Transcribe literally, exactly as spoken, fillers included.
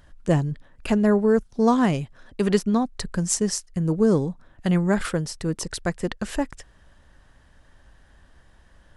then can their worth lie if it is not to consist in the will and in reference to its expected effect?